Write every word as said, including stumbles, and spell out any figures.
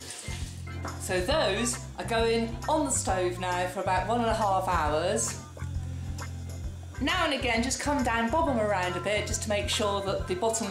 So those are going on the stove now for about one and a half hours. Now and again, just come down, bob them around a bit just to make sure that the bottom